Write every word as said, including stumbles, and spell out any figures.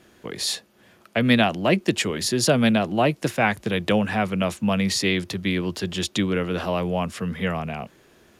choice. I may not like the choices. I may not like the fact that I don't have enough money saved to be able to just do whatever the hell I want from here on out.